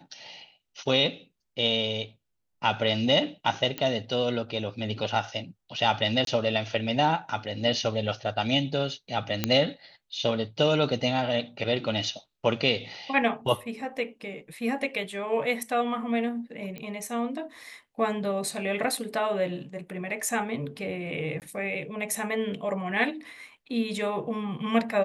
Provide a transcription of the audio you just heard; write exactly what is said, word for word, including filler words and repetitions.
fue eh, aprender acerca de todo lo que los médicos hacen. O sea, aprender sobre la enfermedad, aprender sobre los tratamientos y aprender sobre todo lo que tenga que ver con eso. ¿Por qué? Bueno, Pues, fíjate que, fíjate que yo he estado más o menos en, en esa onda cuando salió el resultado del, del primer examen, que fue un examen hormonal y yo un, un marcador